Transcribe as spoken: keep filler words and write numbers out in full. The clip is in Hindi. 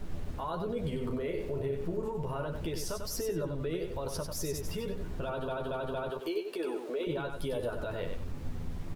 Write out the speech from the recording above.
आधुनिक युग में उन्हें पूर्व भारत के सबसे लंबे और सबसे स्थिर राज राज राज राज एक के रूप में याद किया जाता है।